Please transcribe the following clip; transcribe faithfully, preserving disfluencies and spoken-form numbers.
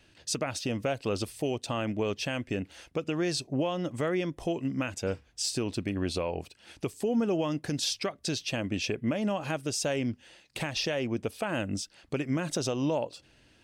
Sebastian Vettel as a four-time world champion. But there is one very important matter still to be resolved. The Formula One Constructors' Championship may not have the same cachet with the fans, but it matters a lot